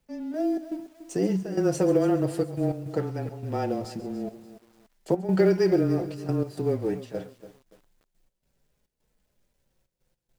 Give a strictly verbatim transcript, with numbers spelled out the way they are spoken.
Sí, está bien, o sea, por lo menos no fue como un carrete muy malo, así como... Fue un buen carrete, pero no, quizás no lo supe aprovechar.